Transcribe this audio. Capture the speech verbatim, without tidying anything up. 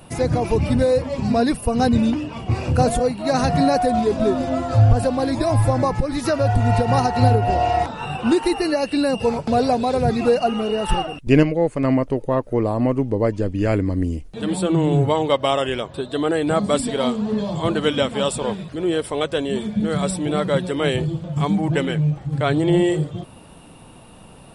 C'est quand vous kinez Mali Fangani, quand vous avez hakilna tenir parce que Mali don famba politicien va tout jama hakilna ko. Nikite le hakilna ko Mali mara la libe almeria so. Dinemgo fana mato kwa ko la Amadou Baba Jabi al mami. Jamsanu baunga bara de la. Jamana ina basigira on devait la faire soro. Minu ye fangatani no asmina ka jamae ambu deme. Ka nyini